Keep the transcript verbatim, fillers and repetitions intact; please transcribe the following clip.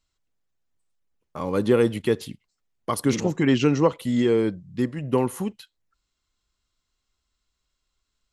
on va dire éducative. Parce que je trouve que les jeunes joueurs qui euh, débutent dans le foot,